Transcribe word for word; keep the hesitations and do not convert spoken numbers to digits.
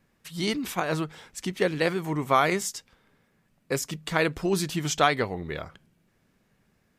Auf jeden Fall, also es gibt ja ein Level, wo du weißt, es gibt keine positive Steigerung mehr.